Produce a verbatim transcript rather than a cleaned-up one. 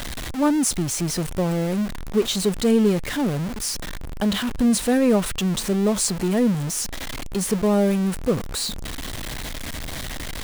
One species of borrowing, which is of daily occurrence, and happens very often to the loss of the owners, is the borrowing of books.